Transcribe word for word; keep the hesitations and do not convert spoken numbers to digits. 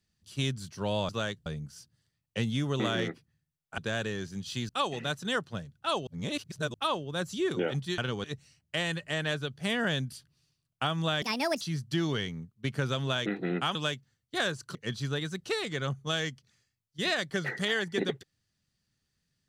kids draw like things, and you were mm-hmm. like, that is, and she's, oh, well, that's an airplane. Oh, well, oh, well that's you. Yeah. And she, I don't know what, and, and as a parent, I'm like, I know what she's doing, because I'm like, mm-hmm. I'm like, yes. Yeah, and she's like, it's a king. And I'm like, yeah, because parents get the